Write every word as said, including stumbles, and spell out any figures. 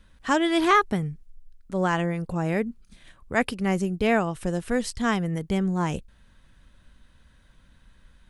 "How did it happen?" the latter inquired, recognizing Darryl for the first time in the dim light.